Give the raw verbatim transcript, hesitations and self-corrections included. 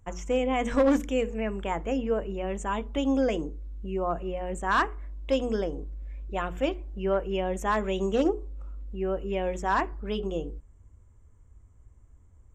नाचते रहे तो उस केस में हम कहते हैं your ears are ट्विंगलिंग, your ears are ट्विंगलिंग, या फिर your ears are ringing, your ears are ringing.